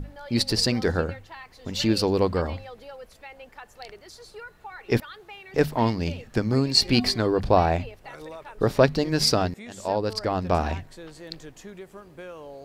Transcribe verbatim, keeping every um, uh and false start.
used to sing to her when she was a little girl. If, if only the moon speaks no reply, reflecting the sun and all that's gone by.